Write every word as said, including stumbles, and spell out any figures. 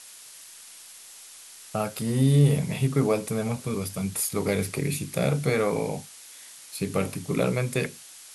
Aquí en México igual tenemos pues bastantes lugares que visitar, pero sí particularmente.